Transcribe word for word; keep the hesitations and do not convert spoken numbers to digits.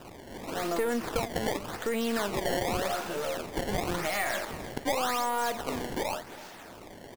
Doing something extreme over there. What?